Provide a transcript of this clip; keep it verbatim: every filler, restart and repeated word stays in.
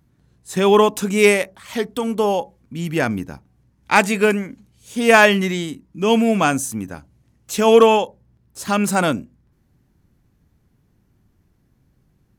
세월호 특위의 활동도 미비합니다. 아직은 해야 할 일이 너무 많습니다. 세월호 참사는